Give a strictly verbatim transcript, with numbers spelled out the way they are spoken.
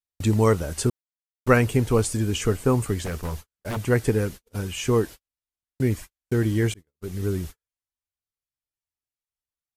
do more of that. So Brian came to us to do the short film, for example. I directed a, a short maybe thirty years ago, but really